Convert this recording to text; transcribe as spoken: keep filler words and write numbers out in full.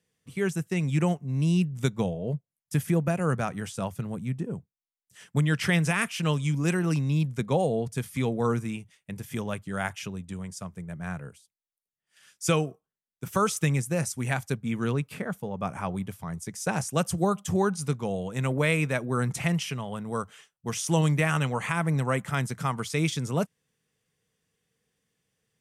here's the thing. You don't need the goal to feel better about yourself and what you do. When you're transactional, you literally need the goal to feel worthy and to feel like you're actually doing something that matters. So the first thing is this: we have to be really careful about how we define success. Let's work towards the goal in a way that we're intentional and we're we're slowing down and we're having the right kinds of conversations. Let's